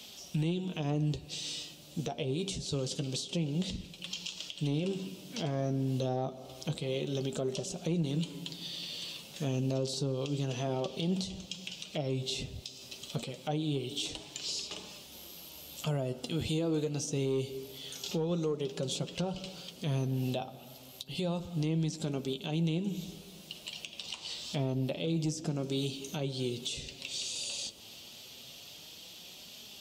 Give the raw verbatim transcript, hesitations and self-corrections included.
name and the age, so it's going to be string name and uh, okay, let me call it as I name, and also we're gonna have int age, okay, I age. All right, here we're gonna say overloaded constructor, and uh, here name is gonna be I name and age is gonna be I age.